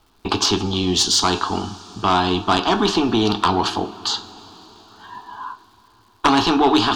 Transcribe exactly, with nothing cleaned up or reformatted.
negative news cycle by, by everything being our fault. And I think what we have